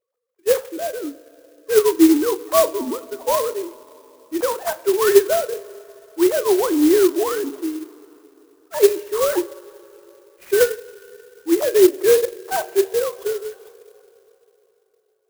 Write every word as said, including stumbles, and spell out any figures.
This letter, there will be no problem with the quality. You don't have to worry about it. We have a one-year warranty. Are you sure? Sure. We have a good after-sales service.